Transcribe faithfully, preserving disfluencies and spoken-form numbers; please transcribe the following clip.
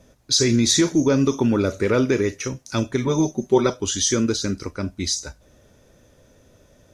Se inició jugando como lateral derecho, aunque luego ocupó la posición de centrocampista.